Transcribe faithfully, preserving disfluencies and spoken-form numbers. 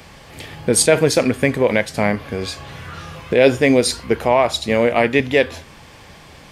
That's definitely something to think about next time, because the other thing was the cost. You know, I did get